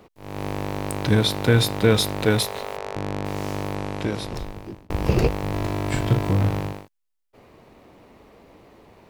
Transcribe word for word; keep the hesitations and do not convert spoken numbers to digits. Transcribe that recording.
Тест, тест, тест, тест. Тест. Что такое?